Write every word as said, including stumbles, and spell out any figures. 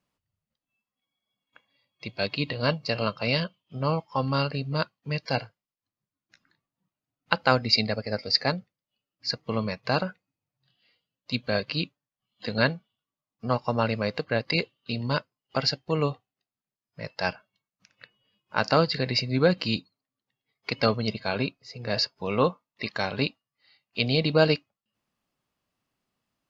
dibagi dengan jarak langkahnya nol koma lima meter. Atau di sini dapat kita tuliskan sepuluh meter dibagi dengan nol koma lima itu berarti lima per sepuluh meter. Atau jika di sini dibagi, kita ubah jadi kali sehingga sepuluh dikali, ininya dibalik.